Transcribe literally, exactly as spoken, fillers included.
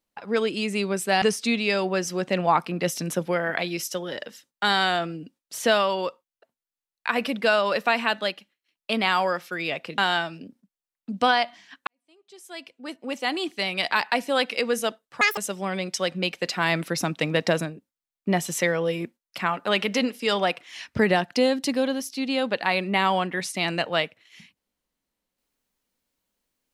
really easy was that the studio was within walking distance of where I used to live. Um, so I could go if I had like an hour free, I could. Um, but I think just like with, with anything, I, I feel like it was a process of learning to like make the time for something that doesn't necessarily count. Like it didn't feel like productive to go to the studio, but I now understand that like